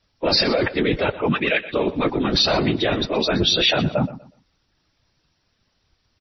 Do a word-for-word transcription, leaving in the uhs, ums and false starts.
La seva activitat com a director va començar a mitjans dels anys seixanta.